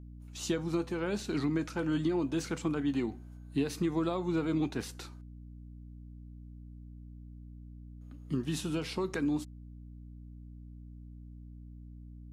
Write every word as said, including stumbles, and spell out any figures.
Si elle vous intéresse, je vous mettrai le lien en description de la vidéo. Et à ce niveau-là, vous avez mon test. Une visseuse à choc annonce